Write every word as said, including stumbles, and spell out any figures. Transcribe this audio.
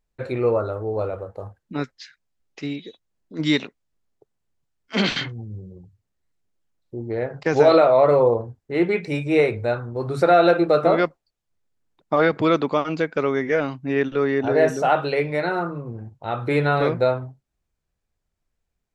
Kilo वाला, वो वाला बताओ। अच्छा ठीक है, ये लो। हम्म, ठीक है वो कैसा है? वाला। और वो ये भी ठीक ही है एकदम। वो दूसरा वाला भी हो बताओ। गया? हो गया? पूरा दुकान चेक करोगे क्या? ये लो, ये लो, अरे ये लो। साहब लेंगे ना हम, आप भी ना तो एकदम।